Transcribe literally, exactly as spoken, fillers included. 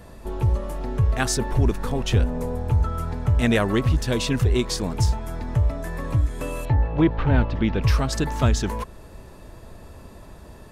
our supportive culture, and our reputation for excellence. We're proud to be the trusted face of